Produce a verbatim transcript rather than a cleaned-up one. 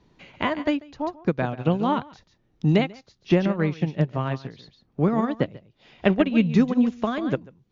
And they talk about it a lot. Next generation advisors. Where are they? And what do you do when you find them?